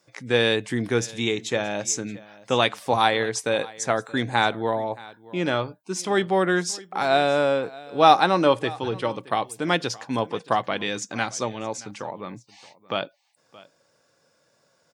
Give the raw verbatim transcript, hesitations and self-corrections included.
the Dream Ghost V H S and the like flyers that Sour Cream had were all, you know, the storyboarders. Uh, well, I don't know if they fully draw the props. They might just come up with prop ideas and ask someone else to draw them. But